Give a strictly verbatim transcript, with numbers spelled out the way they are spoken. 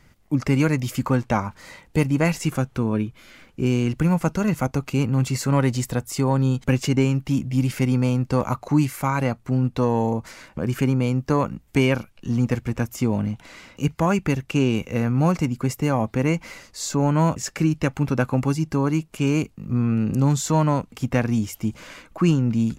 ulteriore difficoltà per diversi fattori. E il primo fattore è il fatto che non ci sono registrazioni precedenti di riferimento a cui fare appunto riferimento per l'interpretazione, e poi perché eh, molte di queste opere sono scritte appunto da compositori che mh, non sono chitarristi, quindi